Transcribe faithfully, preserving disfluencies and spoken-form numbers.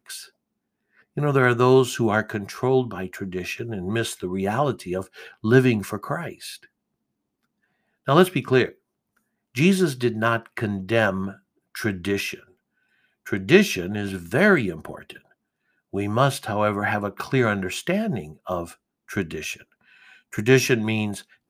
You know, there are those who are controlled by tradition and miss the reality of living for Christ. Now, let's be clear. Jesus did not condemn tradition. Tradition is very important. We must, however, have a clear understanding of tradition. Tradition means